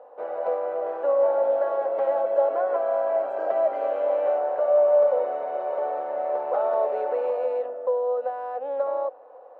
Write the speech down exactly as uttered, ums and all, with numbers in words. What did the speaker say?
I'll be waiting for that knock.